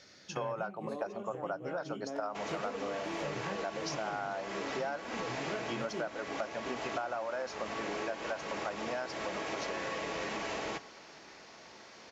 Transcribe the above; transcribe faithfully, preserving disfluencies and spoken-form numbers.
la comunicación corporativa, eso que estábamos hablando en, en la mesa inicial, y nuestra preocupación principal ahora es contribuir a que las compañías, bueno, pues, eh,